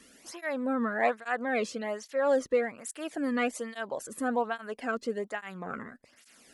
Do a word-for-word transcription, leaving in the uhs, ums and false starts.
Hearing murmur of admiration at his fearless bearing, Scaife and the knights and nobles assembled round the couch of the dying monarch.